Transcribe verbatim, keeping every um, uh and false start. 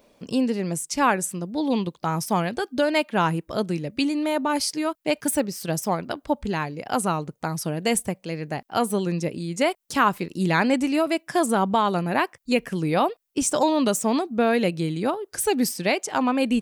indirilmesi çağrısında bulunduktan sonra da Dönek Rahip adıyla bilinmeye başlıyor ve kısa bir süre sonra da popülerliği azaldıktan sonra destekleri de azalınca iyice kafir ilan ediliyor ve kazığa bağlanarak yakılıyor. İşte onun da sonu böyle geliyor. Kısa bir süreç ama Medici